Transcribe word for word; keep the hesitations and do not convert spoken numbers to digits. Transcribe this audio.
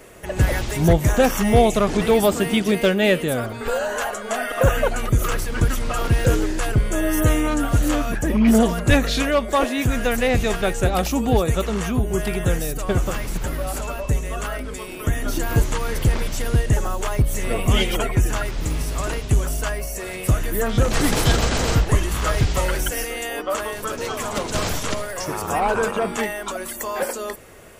Mo vdes motra kujtova se ti ku interneti. Mo vdes shiro pash i ku interneti o plak se ashu boj, vetëm gju kur ti interneti. Ja żapik. Ale żapik.